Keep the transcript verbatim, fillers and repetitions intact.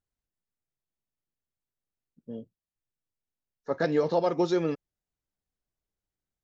مم. فكان يعتبر جزء من